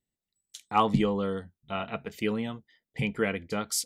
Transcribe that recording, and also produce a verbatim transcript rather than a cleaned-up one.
alveolar uh, epithelium, pancreatic ducts,